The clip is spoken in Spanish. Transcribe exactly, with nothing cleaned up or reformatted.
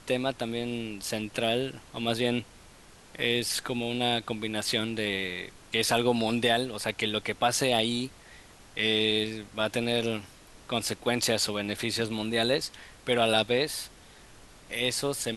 tema también central, o más bien es como una combinación de que es algo mundial, o sea que lo que pase ahí eh, va a tener consecuencias o beneficios mundiales, pero a la vez eso se